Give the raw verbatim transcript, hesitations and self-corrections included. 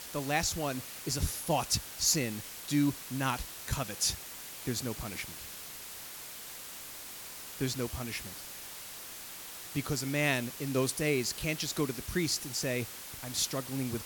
The last one is a thought sin. Do not covet. There's no punishment. There's no punishment. Because a man in those days can't just go to the priest and say, I'm struggling with